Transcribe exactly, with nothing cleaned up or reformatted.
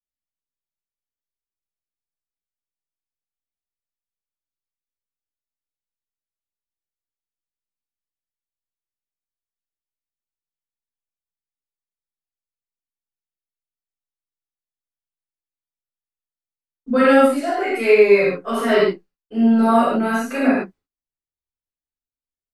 Bueno, fíjate que, o sea, no, no es que me